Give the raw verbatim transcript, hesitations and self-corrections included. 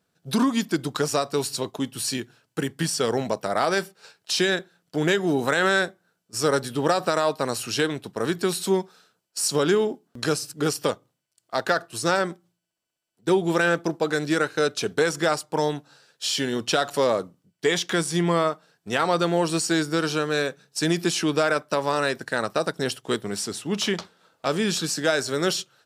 другите доказателства, които си приписа Румбата Радев, че по негово време, заради добрата работа на служебното правителство, свалил гъс, гъста. А както знаем, дълго време пропагандираха, че без Газпром ще ни очаква тежка зима, няма да може да се издържаме, цените ще ударят тавана и така нататък, нещо, което не се случи. А видиш ли сега изведнъж